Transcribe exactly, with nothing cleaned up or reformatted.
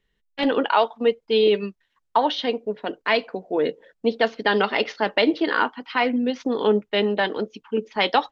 und auch mit dem Ausschenken von Alkohol. Nicht, dass wir dann noch extra Bändchen verteilen müssen und wenn dann uns die Polizei doch